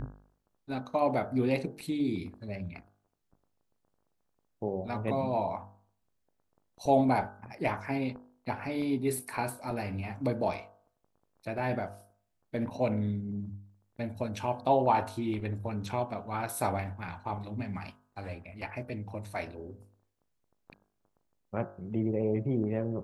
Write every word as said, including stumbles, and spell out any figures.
แล้วก็แบบอยู่ได้ทุกที่อะไรเงี้ยโอ้มันก็แล้วก็คงแบบอยากให้อยากให้ดิสคัสอะไรเงี้ยบ่อยๆจะได้แบบเป็นคนเป็นคนชอบโต้วาทีเป็นคนชอบแบบว่าแสวงหาความรู้ใหม่ๆอะไรเงี้ยอยากให้เป็นคนใฝ่รู้ว่าดีเลยพี่แล้ว